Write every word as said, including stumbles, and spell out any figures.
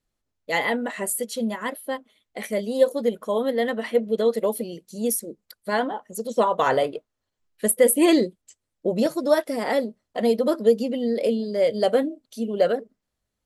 يعني أنا ما حسيتش إني عارفة أخلّيه ياخد القوام اللي أنا باحبه دوّة، اللي هو في الكيس و فاهمة؟ حسيته صعب عليّا، فاستسهلت، وبياخد وقت أقل. أنا يا دوبك باجيب ال ال اللبن، كيلو لبن